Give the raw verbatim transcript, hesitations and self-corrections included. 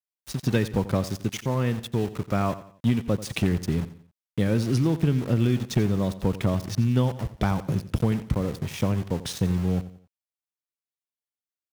of today's podcast is to try and talk about unified security. And, you know, as, as Lorcan alluded to in the last podcast, it's not about those point products with shiny boxes anymore.